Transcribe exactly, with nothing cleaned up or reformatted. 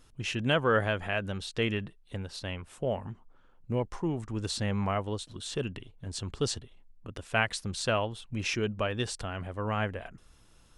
We should never have had them stated in the same form, nor proved with the same marvelous lucidity and simplicity, but the facts themselves we should by this time have arrived at.